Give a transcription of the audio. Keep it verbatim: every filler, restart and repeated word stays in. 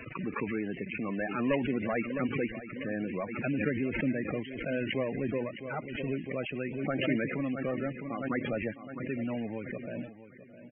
recovery and addiction on there, and loads of advice and places to turn as well. And there's regular Sunday posts uh, as well. Lee Bull, that's absolute pleasure, Lee. Thank you, mate, coming on the programme. My pleasure. I didn't even know my voice up there.